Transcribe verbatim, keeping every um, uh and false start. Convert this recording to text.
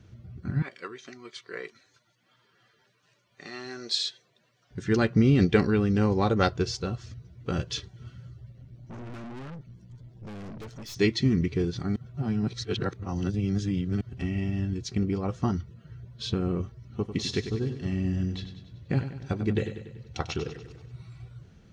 Alright, everything looks great. And if you're like me and don't really know a lot about this stuff, but want to know more, then definitely stay tuned, because I'm going to make a special episode and it's going to be a lot of fun. So hope you stick with it, and yeah, have a good day. Talk to you later.